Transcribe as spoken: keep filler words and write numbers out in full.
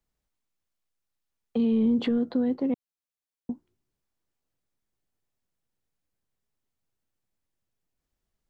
Eh, yo tuve teoría,